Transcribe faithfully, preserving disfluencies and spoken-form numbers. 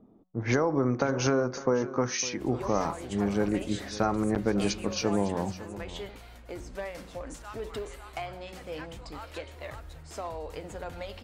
Wziąłbym także twoje kości ucha, jeżeli ich sam nie będziesz potrzebował.